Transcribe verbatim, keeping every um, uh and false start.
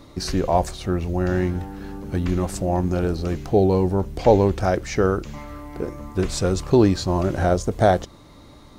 You see officers wearing a uniform that is a pullover polo type shirt that, that says police on it, has the patch.